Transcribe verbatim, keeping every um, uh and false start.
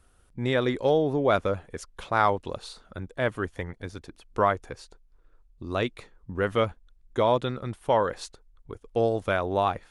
Nearly all the weather is cloudless and everything is at its brightest. Lake, river, garden and forest, with all their life.